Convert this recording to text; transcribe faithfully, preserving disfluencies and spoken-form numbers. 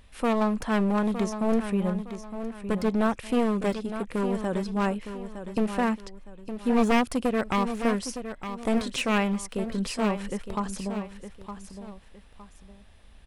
for a long time wanted his own freedom, but did not feel that he could go without his wife. In fact, he resolved to get her off first, then to try and escape himself if possible.